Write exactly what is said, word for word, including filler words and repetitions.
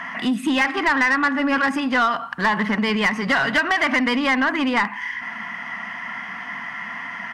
Y si alguien hablara mal de mí o algo así, yo la defendería. Yo, yo me defendería, ¿no? Diría...